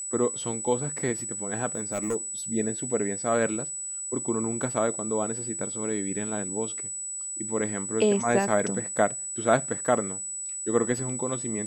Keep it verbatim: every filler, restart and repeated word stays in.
Pero son cosas que si te pones a pensarlo, s- vienen súper bien saberlas, porque uno nunca sabe cuándo va a necesitar sobrevivir en la del bosque. Y por ejemplo, el tema de saber Exacto. pescar. Tú sabes pescar, ¿no? Yo creo que ese es un conocimiento